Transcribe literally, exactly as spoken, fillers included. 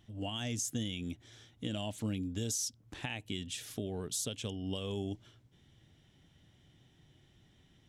wise thing in offering this package for such a low